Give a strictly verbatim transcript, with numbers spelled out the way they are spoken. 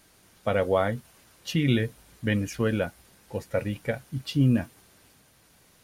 Paraguay, Chile, Venezuela, Costa Rica y China.